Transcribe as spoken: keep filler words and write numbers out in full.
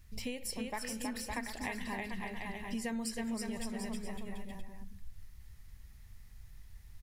Stabilitäts- und Wachstumspakt einhalten. Dieser muss reformiert werden.